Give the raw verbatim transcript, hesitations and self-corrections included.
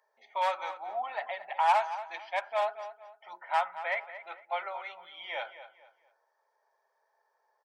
for the wool and asked the shepherd to come back the following year.